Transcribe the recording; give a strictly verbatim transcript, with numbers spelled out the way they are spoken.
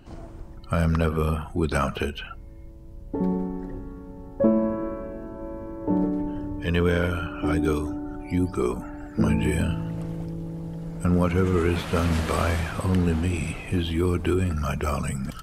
I am never without it. Anywhere I go, you go, my dear. And whatever is done by only me is your doing, my darling.